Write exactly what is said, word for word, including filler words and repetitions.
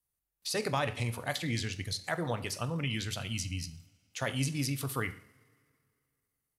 Say goodbye to paying for extra users because everyone gets unlimited users on EasyBeasy. Try EasyBeasy for free.